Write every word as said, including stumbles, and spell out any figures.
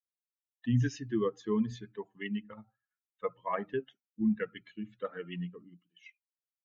Diese Situation ist jedoch weniger verbreitet und der Begriff daher weniger üblich.